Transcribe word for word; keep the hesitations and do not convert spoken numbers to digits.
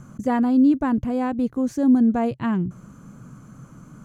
जानायनि बान्थाया बेखौसो मोनबाय आं।